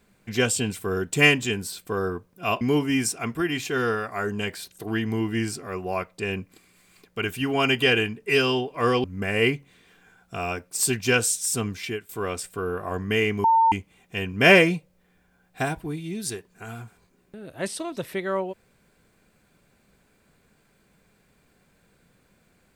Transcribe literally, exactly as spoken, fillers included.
suggestions for tangents for uh, movies. I'm pretty sure our next three movies are locked in. But if you want to get an ill early May, uh, suggest some shit for us for our May movie. And May, hap we use it. Uh, I still have to figure out.